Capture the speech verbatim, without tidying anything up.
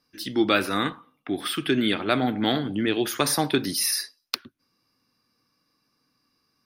Thibault Bazin pour soutenir l'amendement numéro soixante-dix.